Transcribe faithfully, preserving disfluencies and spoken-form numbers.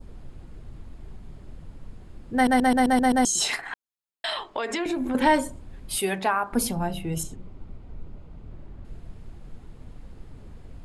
那那那那那那那行，我就是不太学渣，不喜欢学习。